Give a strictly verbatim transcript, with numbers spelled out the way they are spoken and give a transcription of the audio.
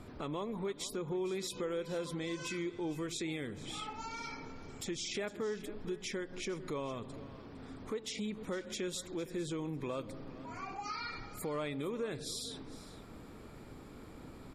among which the Holy Spirit has made you overseers, to shepherd the church of God, which he purchased with his own blood. For I know this,